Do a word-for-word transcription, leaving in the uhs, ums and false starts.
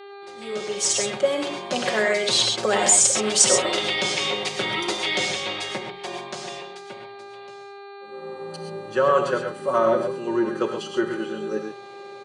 You will be strengthened, encouraged, blessed, and restored. John chapter five, we'll read a couple of scriptures and let it